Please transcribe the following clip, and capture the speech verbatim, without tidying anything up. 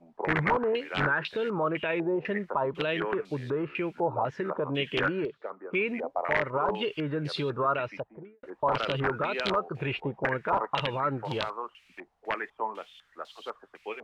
उन्होंने national monetisation pipeline के उद्देश्यों को हासिल करने के लिए केंद्र और राज्य एजेंसियों द्वारा सक्रिय और सहयोगात्मक दृष्टिकोण का आह्वान किया।